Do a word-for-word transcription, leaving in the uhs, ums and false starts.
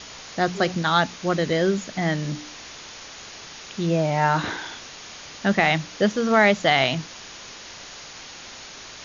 that's like not what it is. And yeah. Okay, this is where I say